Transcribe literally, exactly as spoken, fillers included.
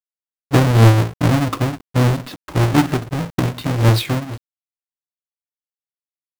Même point limite pour le développement et l'utilisation